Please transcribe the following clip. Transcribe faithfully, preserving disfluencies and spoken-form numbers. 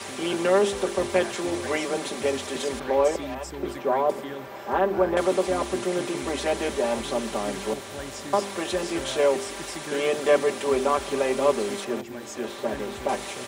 He nursed the perpetual grievance against his employer and his job, and whenever the opportunity presented, and sometimes when it not present itself, he endeavored to inoculate others with dissatisfaction.